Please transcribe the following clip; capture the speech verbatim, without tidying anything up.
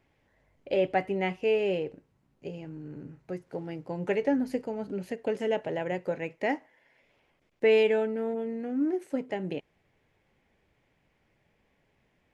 Eh, patinaje, em, pues como en concreto, no sé cómo, no sé cuál sea la palabra correcta, pero no, no me fue tan bien.